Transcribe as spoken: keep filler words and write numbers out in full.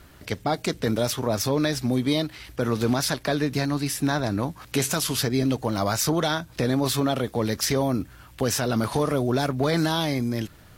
Quepaque tendrá sus razones, muy bien, pero los demás alcaldes ya no dicen nada, ¿no? ¿Qué está sucediendo con la basura? Tenemos una recolección, pues a lo mejor regular, buena en el